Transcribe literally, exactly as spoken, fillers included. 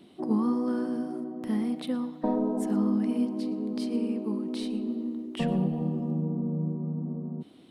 过了太久，早已经记不清楚。